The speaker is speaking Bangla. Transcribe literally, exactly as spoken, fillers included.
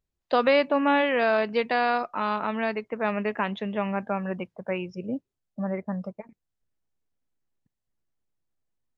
তবে তোমার আহ, যেটা আহ, আমরা দেখতে পাই, আমাদের কাঞ্চনজঙ্ঘা তো আমরা দেখতে পাই ইজিলি আমাদের এখান থেকে।